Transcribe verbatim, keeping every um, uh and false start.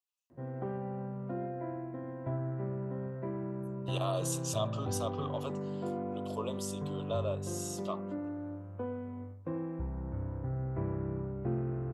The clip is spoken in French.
Il y a, c'est, c'est un peu, c'est un peu, en fait, le problème c'est que là, là, c'est, enfin,